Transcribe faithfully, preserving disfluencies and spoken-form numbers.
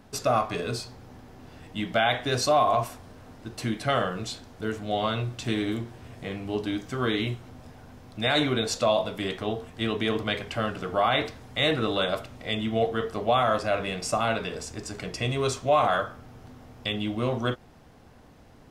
stop is. You back this off the two turns. There's one, two, and we'll do three. Now you would install it in the vehicle. It'll be able to make a turn to the right and to the left, and you won't rip the wires out of the inside of this. It's a continuous wire, and you will rip